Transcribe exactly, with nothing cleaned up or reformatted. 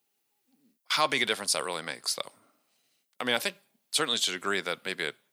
how big a difference that really makes, though. I mean, I think certainly to a degree that maybe it